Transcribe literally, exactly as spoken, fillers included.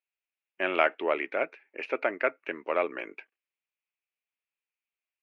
En l'actualitat està tancat temporalment.